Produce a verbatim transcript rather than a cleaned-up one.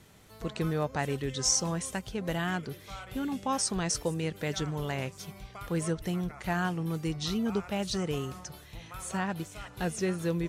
porque o meu aparelho de som está quebrado e eu não posso mais comer pé de moleque, pois eu tenho um calo no dedinho do pé direito. Sabe, às vezes eu me